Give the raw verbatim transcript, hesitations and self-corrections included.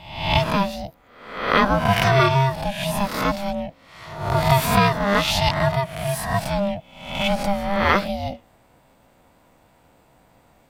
la vie a beaucoup de malheurs depuis cette advenue. Pour te faire marcher un peu plus retenu, je te veux marier.